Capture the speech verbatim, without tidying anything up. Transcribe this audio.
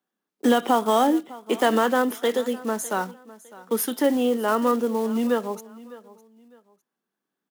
La parole est à Madame Frédérique Massat, pour soutenir l'amendement numéro